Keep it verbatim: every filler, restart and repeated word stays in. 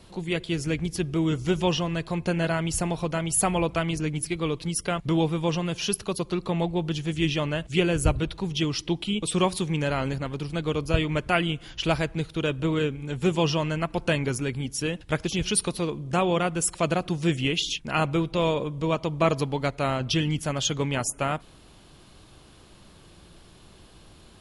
jakie z Legnicy były wywożone kontenerami, samochodami, samolotami z legnickiego lotniska. Było wywożone wszystko, co tylko mogło być wywiezione. Wiele zabytków, dzieł sztuki, surowców mineralnych, nawet różnego rodzaju metali szlachetnych, które były wywożone na potęgę z Legnicy. Praktycznie wszystko, co dało radę z kwadratu wywieźć, a był to, była to bardzo bogata dzielnica naszego miasta.